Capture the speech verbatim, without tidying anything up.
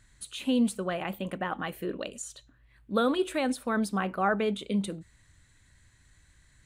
changed the way I think about my food waste. Lomi transforms my garbage into